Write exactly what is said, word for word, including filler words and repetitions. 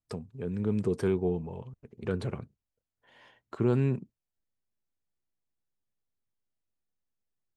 보통 연금도 들고 뭐 이런저런 그런